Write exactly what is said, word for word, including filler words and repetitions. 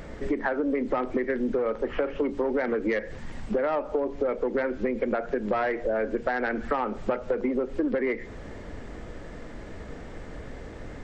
It hasn't been translated into a successful program as yet. There are, of course, uh, programs being conducted by uh, Japan and France, but uh, these are still very